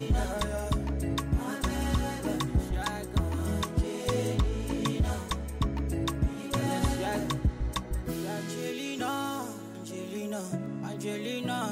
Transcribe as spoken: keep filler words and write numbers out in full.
Angelina, Angelina, Angelina.